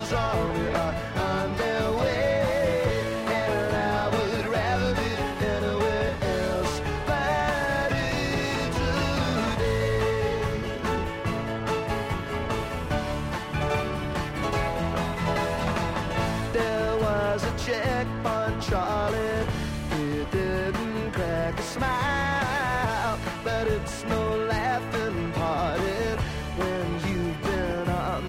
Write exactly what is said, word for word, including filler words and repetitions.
Sorry, are on their way, and I would rather be anywhere else but in today. There was a checkpoint Charlie, he didn't crack a smile, but it's no laughing party when you've been on